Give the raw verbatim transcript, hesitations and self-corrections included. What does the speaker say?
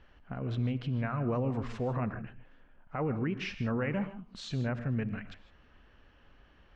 I was making now well over four hundred. I would reach Nareda soon after midnight.